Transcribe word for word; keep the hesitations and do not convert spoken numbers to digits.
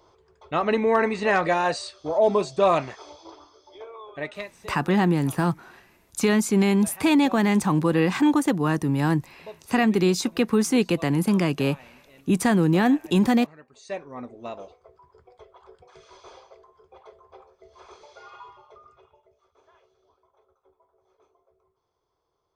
Not many more enemies now, guys. We're almost done. But I can't say... 답을 하면서 지연 씨는 스탠에 관한 정보를 한 곳에 모아두면 사람들이 쉽게 볼 수 있겠다는 생각에 이천오 년 인터넷